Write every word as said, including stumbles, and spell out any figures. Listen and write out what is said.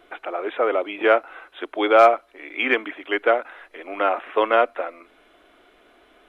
hasta la dehesa de la Villa se pueda eh, ir en bicicleta en una zona tan